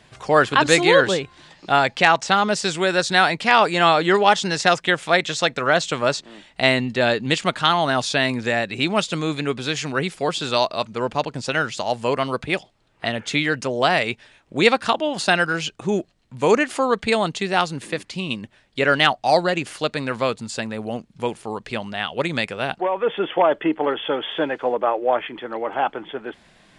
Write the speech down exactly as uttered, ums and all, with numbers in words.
Of course, with Absolutely. the big ears. Uh, Cal Thomas is with us now. And Cal, you know, you're watching this healthcare fight just like the rest of us. And uh, Mitch McConnell now saying that he wants to move into a position where he forces all of the Republican senators to all vote on repeal and a two-year delay. We have a couple of senators who voted for repeal in two thousand fifteen, yet are now already flipping their votes and saying they won't vote for repeal now. What do you make of that? Well, this is why people are so cynical about Washington or what happens to this